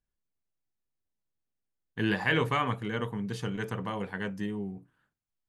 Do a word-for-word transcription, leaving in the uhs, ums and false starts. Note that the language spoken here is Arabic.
اللي حلو فاهمك، اللي هي ريكومنديشن ليتر بقى والحاجات دي و...